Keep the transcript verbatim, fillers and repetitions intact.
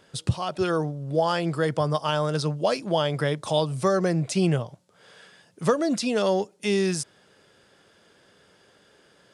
The most popular wine grape on the island is a white wine grape called Vermentino. Vermentino is